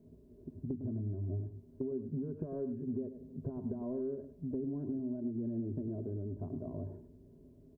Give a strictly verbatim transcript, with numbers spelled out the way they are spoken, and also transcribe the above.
becoming no more. Was your charge get top dollar? They weren't going to let me get anything other than top dollar.